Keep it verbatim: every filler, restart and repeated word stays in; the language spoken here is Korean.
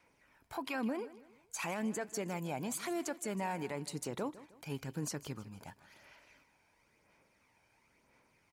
폭염은 자연적 재난이 아닌 사회적 재난이란 주제로 데이터 분석해봅니다.